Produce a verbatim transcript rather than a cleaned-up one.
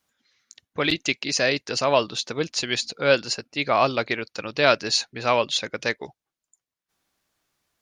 Poliitik ise eitas avalduste võltsimist, öeldes, et iga allakirjutanu teadis, mis avaldusega tegu.